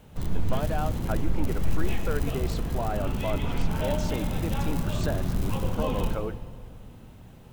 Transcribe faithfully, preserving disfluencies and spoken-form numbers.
And find out how you can get a free thirty day supply on bundles and save fifteen percent with the promo code